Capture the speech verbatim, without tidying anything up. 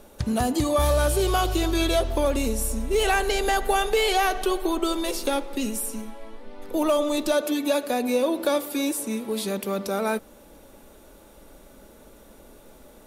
Najua lazima kimbilie polisi, ila nimekwambia tu kudumisha pisi. Ulomwita twiga kageuka fisi, ushatwa talaka.